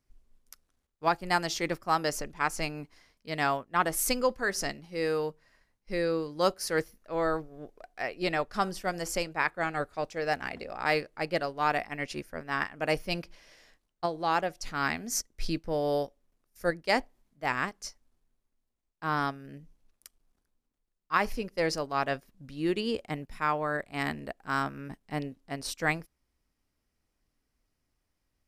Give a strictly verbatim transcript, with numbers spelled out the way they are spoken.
walking down the street of Columbus and passing, you know, not a single person who who looks or, or you know, comes from the same background or culture than I do. I, I get a lot of energy from that. But I think a lot of times people forget that. Um, I think there's a lot of beauty and power and um, and and strength